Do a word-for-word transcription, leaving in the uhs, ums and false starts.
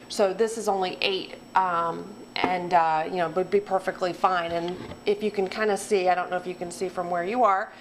So this is only eight, um, and uh, you know, would be perfectly fine. And if you can kind of see, I don't know if you can see from where you are,